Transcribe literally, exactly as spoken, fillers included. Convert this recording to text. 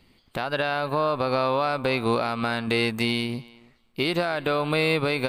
Tadra ko bhagava bhikkhu amandeti Ita dome bhikkhave